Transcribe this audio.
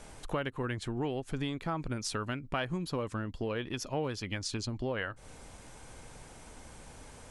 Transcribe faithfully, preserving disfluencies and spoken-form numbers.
quite according to rule, for the incompetent servant, by whomsoever employed, is always against his employer.